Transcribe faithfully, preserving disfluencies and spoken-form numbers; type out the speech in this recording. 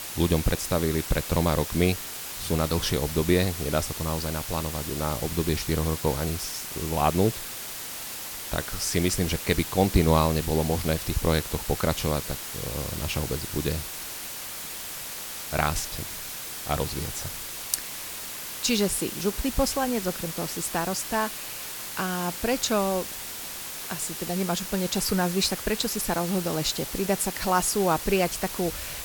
ľuďom predstavili pred troma rokmi, sú na dlhšie obdobie, nedá sa to naozaj naplánovať na obdobie štyroch rokov ani vládnuť, tak si myslím, že keby kontinuálne bolo možné v tých projektoch pokračovať, tak naša obec bude rásť a rozvíjať sa. Čiže si župný poslanec, okrem toho si starosta. A prečo, asi teda nemáš úplne času nazviš, tak prečo si sa rozhodol ešte pridať sa k Hlasu a prijať takú